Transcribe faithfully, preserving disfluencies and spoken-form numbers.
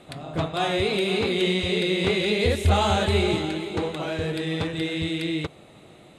कमाई सारी उम्र दी